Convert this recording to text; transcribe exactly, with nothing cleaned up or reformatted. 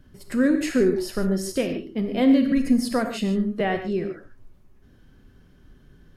withdrew troops from the state and ended Reconstruction that year.